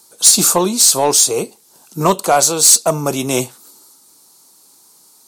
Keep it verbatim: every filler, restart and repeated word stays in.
Si feliç vols ser, no et cases amb mariner.